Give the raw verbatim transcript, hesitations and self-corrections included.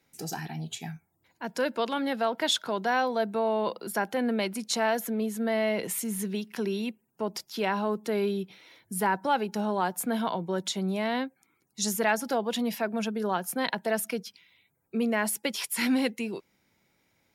do zahraničia. A to je podľa mňa veľká škoda, lebo za ten medzičas my sme si zvykli pod ťahou tej záplavy toho lacného oblečenia, že zrazu to oblečenie fakt môže byť lacné a teraz keď my naspäť chceme tých